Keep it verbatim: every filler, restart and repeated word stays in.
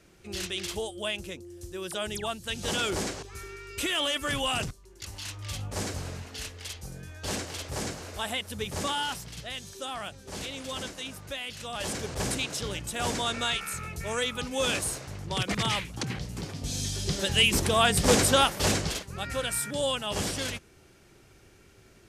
and been caught wanking. There was only one thing to do. Kill everyone! I had to be fast and thorough. Any one of these bad guys could potentially tell my mates, or even worse, my mum. But these guys were tough. I could have sworn I was shooting